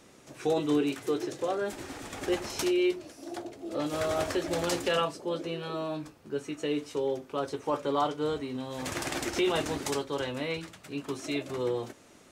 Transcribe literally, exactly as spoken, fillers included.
fonduri tot ce toate. Deci în acest moment chiar am scos din, găsiți aici o place foarte largă din cei mai buni zburători ai mei, inclusiv